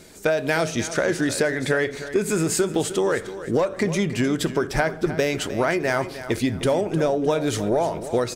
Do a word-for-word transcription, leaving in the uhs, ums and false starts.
Fed, now she's Treasury Secretary. This is a simple story. What could you do to protect the banks right now if you don't know what is wrong? Of course,